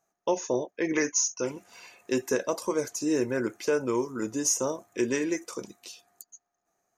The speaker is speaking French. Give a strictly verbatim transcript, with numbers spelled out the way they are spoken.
Enfant, Eggleston était introverti et aimait le piano, le dessin et l'électronique.